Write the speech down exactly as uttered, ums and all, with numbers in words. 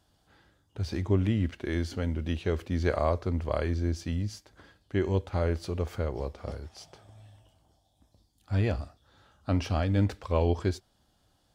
Das Ego liebt es, wenn du dich auf diese Art und Weise siehst, beurteilst oder verurteilst. Ah ja, anscheinend braucht es